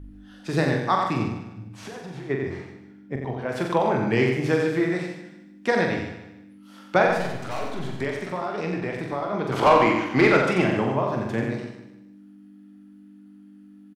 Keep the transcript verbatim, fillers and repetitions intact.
Ze zijn in achttien zesenveertig in het congres gekomen, in negentien zesenveertig Kennedy. Beiden zijn getrouwd toen ze dertig waren, in de dertig waren, met een vrouw die meer dan tien jaar jong was, in de twintig.